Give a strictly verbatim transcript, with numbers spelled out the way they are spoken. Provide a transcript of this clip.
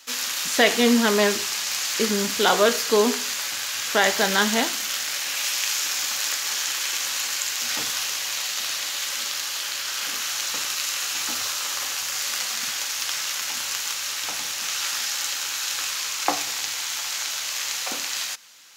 Second हमें इन flowers को fry करना है।